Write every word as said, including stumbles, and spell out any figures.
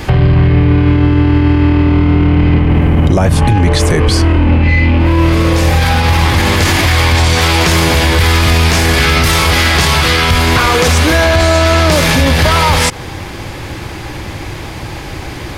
Life in Mixtapes.